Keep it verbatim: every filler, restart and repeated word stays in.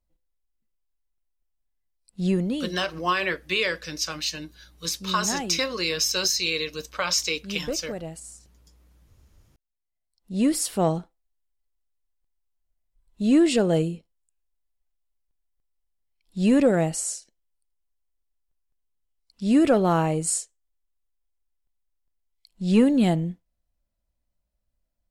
Unique. But not wine or beer consumption was positively Unite. associated with prostate cancer. Ubiquitous. Useful. Usually. Uterus. Utilize. Union.